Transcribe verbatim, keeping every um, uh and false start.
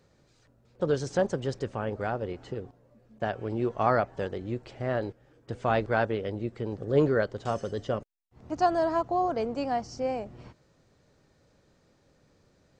So there's a sense of just defying gravity too, that when you are up there that you can defy gravity and you can linger at the top of the jump. 회전을 하고 랜딩할 시에